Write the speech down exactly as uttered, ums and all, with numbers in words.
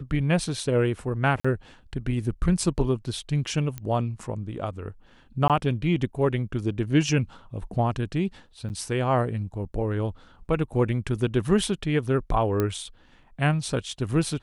to be necessary for matter to be the principle of distinction of one from the other, not indeed according to the division of quantity, since they are incorporeal, but according to the diversity of their powers, and such diversity